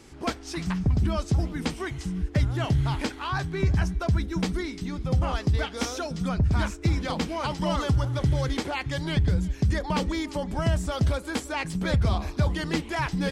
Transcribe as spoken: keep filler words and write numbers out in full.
Butt cheeks from girls who be freaks. Hey yo, can I be S W V? You the one, nigga. Rap Shogun, that's either one. I'm rolling with the forty pack of niggas. Get my weed from Branson, cause this sack's bigger. Yo, give me that, nigga.